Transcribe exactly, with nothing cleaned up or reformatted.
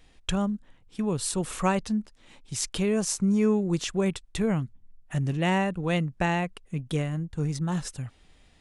Tom, he was so frightened, he scarce knew which way to turn, and the lad went back again to his master.